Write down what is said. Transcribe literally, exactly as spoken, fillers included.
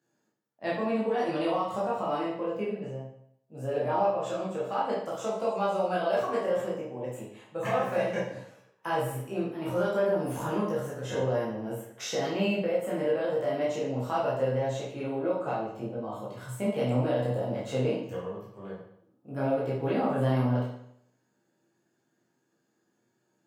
אין פה מניפולטיבי, אני רואה אותך ככה, מה מניפולטיבי בזה? זה לגמרי הפרשנות שלך, ותחשוב טוב מה זה אומר עליך ותלך לטיפול אצלי. בכל אופן, אז אם אני חוזרת רגע למובחנות, איך זה קשור לאמון, אז כשאני בעצם מדברת את האמת שלי מולך, ואתה יודע שכאילו לא קל איתי במערכות יחסים, כי אני אומרת את האמת שלי. גם לא בטיפולים. גם לא בטיפולים, אבל זה אני אומרת.